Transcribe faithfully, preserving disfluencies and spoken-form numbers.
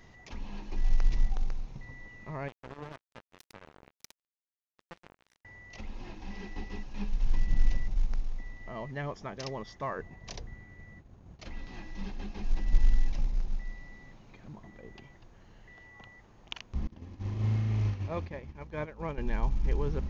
Alright. Oh, now it's not going to want to start. Come on, baby. Okay, I've got it running now. It was a